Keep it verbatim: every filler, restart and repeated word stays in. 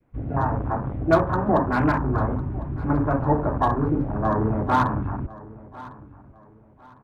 ได้ครับแล้วทั้งหมดนั้นน่ะไหนมันกระทบกับความรู้สึกของเรายังไงบ้างครับ